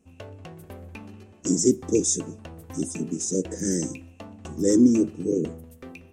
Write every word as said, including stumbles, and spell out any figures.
Is it possible if you be so kind to lend me your prayer